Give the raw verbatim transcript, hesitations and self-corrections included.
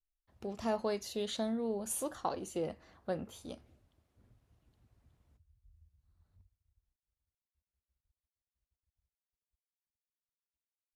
不太会去深入思考一些问题。